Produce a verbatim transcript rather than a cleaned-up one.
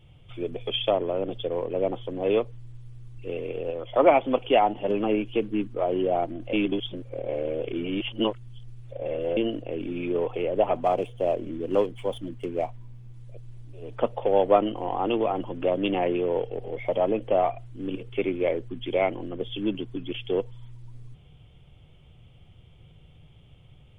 sida dhuxushaal lagana jaro lagana sameeyo xogahaas markii aan helnay kadib ayaan iyo hay-adaha baarista iyo law enforcementiga ka kooban oo anigu aan hogaaminayo oo xiraalinta militariga ay ku jiraan oo nabad sugidda ku jirto